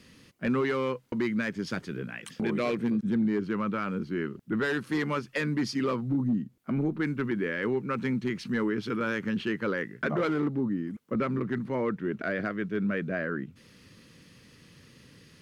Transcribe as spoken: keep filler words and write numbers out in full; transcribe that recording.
I know your big night is Saturday night. Oh, the Dolphin yeah. Gymnasium at Arnesville. The very famous N B C Love Boogie. I'm hoping to be there. I hope nothing takes me away so that I can shake a leg. I do a little boogie, but I'm looking forward to it. I have it in my diary.